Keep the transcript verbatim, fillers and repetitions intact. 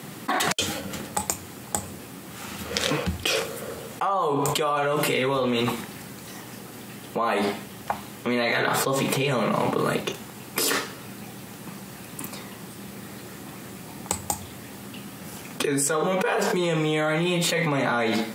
Oh god, okay, well I mean, why? I mean, I got a fluffy tail and all, but like, can someone pass me a mirror? I need to check my eyes.